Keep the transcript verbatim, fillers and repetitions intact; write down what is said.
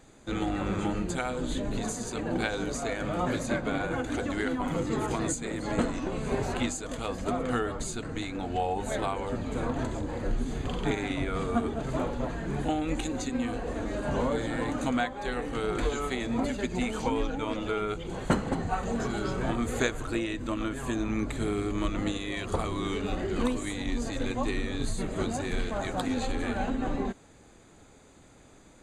Mon montage qui s'appelle, c'est impossible à traduire en français, mais qui s'appelle The Perks of Being a Wallflower. Et euh, on continue. Et comme acteur, euh, je fais une tout petit rôle dans le, euh, en février dans le film que mon ami Raoul Ruiz il était supposé diriger.